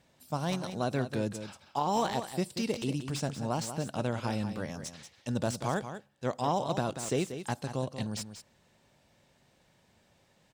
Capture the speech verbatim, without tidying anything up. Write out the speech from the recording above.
Fine leather goods, all at fifty to eighty percent less than other high-end brands. And the best part? They're all about safe, ethical, and responsible.